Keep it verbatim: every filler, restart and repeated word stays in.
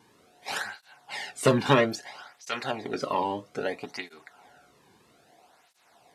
Sometimes, sometimes it was all that I could do.